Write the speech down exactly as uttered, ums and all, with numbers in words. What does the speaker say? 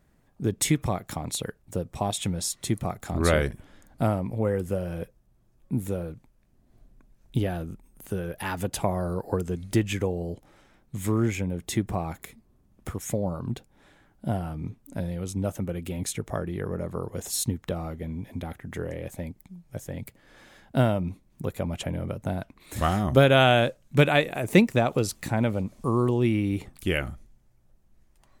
the Tupac concert, the posthumous Tupac concert, right. um, where the the yeah the avatar or the digital version of Tupac performed. Um, and it was nothing but a gangster party or whatever with Snoop Dogg and, and Doctor Dre, I think, I think, um, look how much I know about that. Wow. But, uh, but I, I think that was kind of an early, yeah,